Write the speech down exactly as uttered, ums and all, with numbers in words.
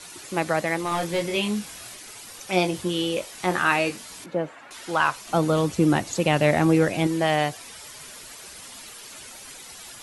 my brother-in-law is visiting, and he and I just laughed a little too much together, and we were in the